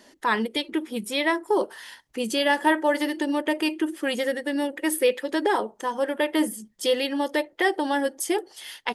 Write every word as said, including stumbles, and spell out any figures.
পানিতে একটু ভিজিয়ে রাখো। ভিজিয়ে রাখার পরে যদি তুমি ওটাকে একটু ফ্রিজে যদি তুমি ওটাকে সেট হতে দাও, তাহলে ওটা একটা জেলির মতো একটা তোমার হচ্ছে